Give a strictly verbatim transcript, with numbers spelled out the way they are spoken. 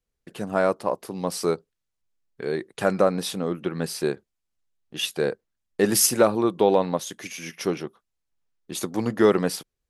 erken hayata atılması, e, kendi annesini öldürmesi, işte eli silahlı dolanması küçücük çocuk. İşte bunu görmesi